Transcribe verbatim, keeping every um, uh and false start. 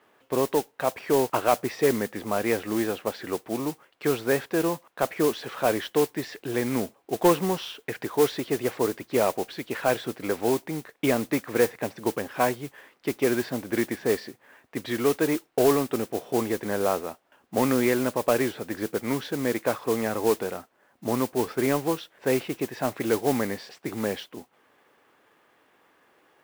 Πρώτο, κάποιο αγάπησέ με της Μαρίας Λουίζας Βασιλοπούλου και ως δεύτερο, κάποιο σε ευχαριστώ της Λενού. Ο κόσμος ευτυχώς είχε διαφορετική άποψη και χάρη στο τηλεβότινγκ οι Αντίκ βρέθηκαν στην Κοπενχάγη και κέρδισαν την τρίτη θέση, την ψηλότερη όλων των εποχών για την Ελλάδα. Μόνο η Έλληνα Παπαρίζου θα την ξεπερνούσε μερικά χρόνια αργότερα. Μόνο που ο θρίαμβος θα είχε και τις αμφιλεγόμενες στιγμές του.